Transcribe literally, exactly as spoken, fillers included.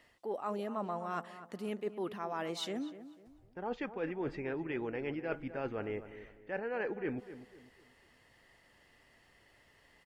ကိုအောင်ရဲမောင်မောင်ကသတင်းပေးပို့ထားပါတယ်ရှင်။၂၀၀၈ဖွဲ့စည်းပုံအခြေခံဥပဒေကိုနိုင်ငံကြီးသားပြည်သားစွာနဲ့ပြဋ္ဌာန်းထားတဲ့ဥပဒေမူ